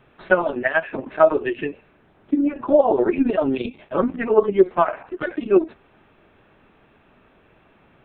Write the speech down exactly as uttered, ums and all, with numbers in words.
sell on national television, give me a call or email me, and let me take a look at your product. Good for you.